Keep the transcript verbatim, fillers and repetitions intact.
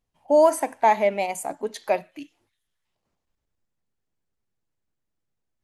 हो सकता है मैं ऐसा कुछ करती।